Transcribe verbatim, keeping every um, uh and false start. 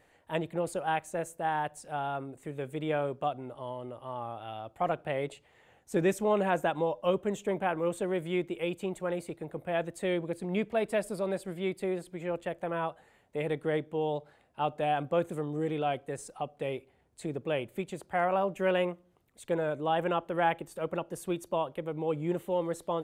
And you can also access that um, through the video button on our uh, product page. So this one has that more open string pattern. We also reviewed the eighteen twenty, so you can compare the two. We've got some new playtesters on this review too, so be sure to check them out. They hit a great ball out there, and both of them really like this update to the blade. Features parallel drilling. It's going to liven up the racket, just open up the sweet spot, give a more uniform response.